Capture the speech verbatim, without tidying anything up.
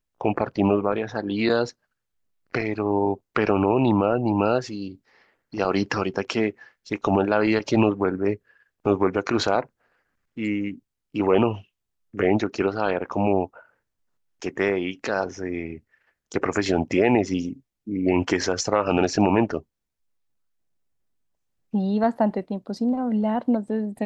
compartimos varias salidas, pero, pero no, ni más, ni más. Y, y ahorita, ahorita que, que como es la vida que nos vuelve, nos vuelve a cruzar. Y, y bueno, ven, yo quiero saber cómo, qué te dedicas, eh, qué profesión tienes y, y en qué estás trabajando en este momento. Sí, bastante tiempo sin hablarnos desde